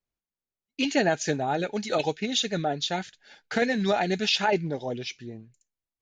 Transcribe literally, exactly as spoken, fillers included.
Die internationale und die Europäische Gemeinschaft können nur eine bescheidene Rolle spielen.